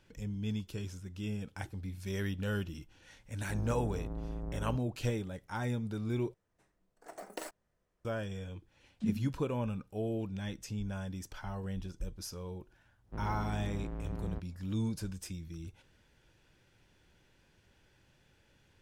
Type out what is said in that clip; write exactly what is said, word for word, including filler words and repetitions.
In many cases, again, I can be very nerdy, and I know it, and I'm okay. Like, I am the little I am. If you put on an old nineteen nineties Power Rangers episode, I am going to be glued to the T V.